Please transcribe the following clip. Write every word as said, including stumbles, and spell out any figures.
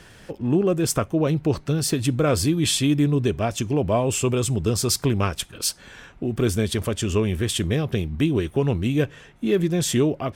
Lula destacou a importância de Brasil e Chile no debate global sobre as mudanças climáticas. O presidente enfatizou o investimento em bioeconomia e evidenciou a